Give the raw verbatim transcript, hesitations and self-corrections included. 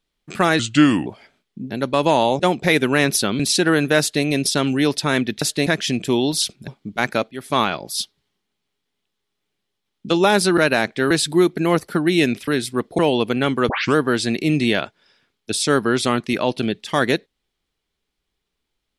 prize due. And above all, don't pay the ransom. Consider investing in some real-time detection tools. Back up your files. The Lazaret actor group North Korean thriz report of a number of servers in India. The servers aren't the ultimate target.